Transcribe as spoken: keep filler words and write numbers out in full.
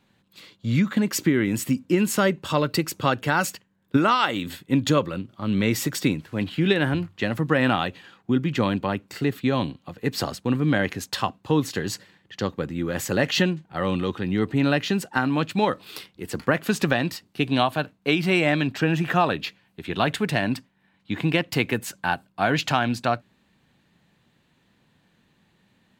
You can experience the Inside Politics podcast live in Dublin on May sixteenth, when Hugh Linehan, Jennifer Bray and I will be joined by Cliff Young of Ipsos, one of America's top pollsters, to talk about the U S election, our own local and European elections, and much more. It's a breakfast event kicking off at eight a.m. in Trinity College. If you'd like to attend, you can get tickets at irish times dot com.